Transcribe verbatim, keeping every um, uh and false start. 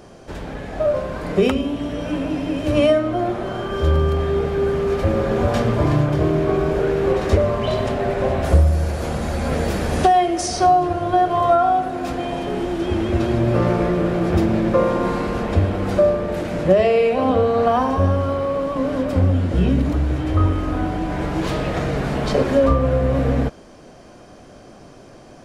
They allow you to go.